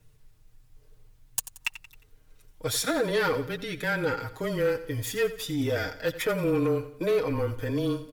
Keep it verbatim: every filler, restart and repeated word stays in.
Osrani a obedi Ghana akonya mfie pii a atwa mu no ne omampani